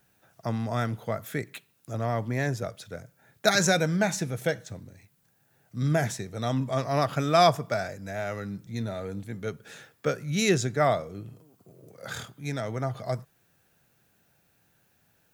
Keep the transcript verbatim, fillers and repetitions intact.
I'm, I am quite thick, and I hold my hands up to that. That has had a massive effect on me, massive. And I'm, and I can laugh about it now, and you know, and but but years ago, you know, when I, I